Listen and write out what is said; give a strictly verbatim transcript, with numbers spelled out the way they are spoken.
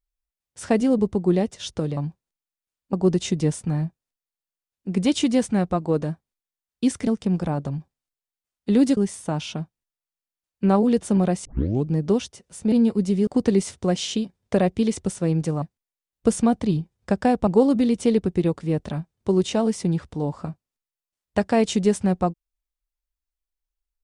Сходила бы погулять, что ли? Погода чудесная. Где чудесная погода? Искрилким градом. Людилась Саша. На улице моросил холодный дождь, смирение удивил, кутались в плащи, торопились по своим делам. Посмотри, какая по голуби летели поперек ветра, получалось у них плохо. Такая чудесная погода.